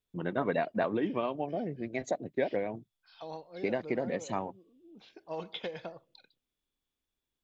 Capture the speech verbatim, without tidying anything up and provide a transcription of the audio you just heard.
Mình đã nói về đạo đạo lý mà ông không nói ngang sách là chết rồi không. Không, không, ý Cái là đó tôi cái đó nói để về sau. ok không?